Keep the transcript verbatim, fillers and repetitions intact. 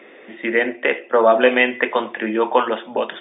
El incidente probablemente contribuyó con los votos.